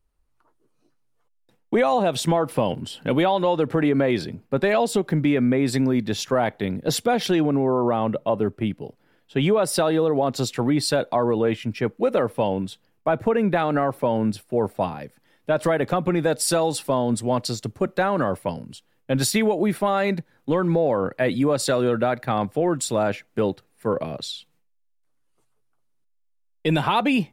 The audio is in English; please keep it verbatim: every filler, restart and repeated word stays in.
We all have smartphones, and we all know they're pretty amazing, but they also can be amazingly distracting, especially when we're around other people. So U S Cellular wants us to reset our relationship with our phones by putting down our phones for five. That's right, a company that sells phones wants us to put down our phones. And to see what we find, learn more at uscellular.com forward slash built for us. In the hobby,